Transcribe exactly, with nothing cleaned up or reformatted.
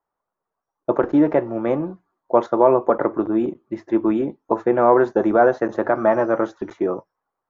A partir d'aquest moment, qualsevol el pot reproduir, distribuir o fer-ne obres derivades sense cap mena de restricció.